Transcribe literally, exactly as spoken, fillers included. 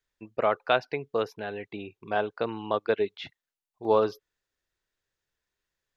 Broadcasting personality Malcolm Muggeridge was